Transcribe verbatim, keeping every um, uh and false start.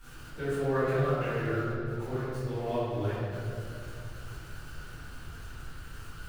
Therefore, I cannot marry her according to the law of the land.